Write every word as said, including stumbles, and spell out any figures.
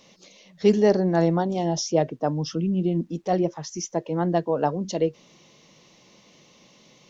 Hitlerren Alemania naziak eta Mussoliniren Italia faxistak emandako laguntzarekin,